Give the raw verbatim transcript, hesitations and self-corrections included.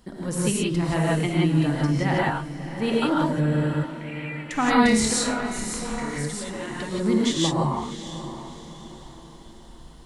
was seeking to have an enemy done to death. The other tried to suppress the lynch law.